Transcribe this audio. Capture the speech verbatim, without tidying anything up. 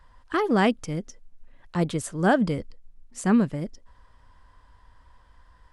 I liked it. I just loved it. Some of it.